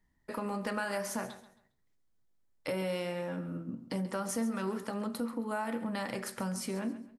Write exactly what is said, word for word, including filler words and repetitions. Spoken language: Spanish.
como un tema de azar. Eh, entonces me gusta mucho jugar una expansión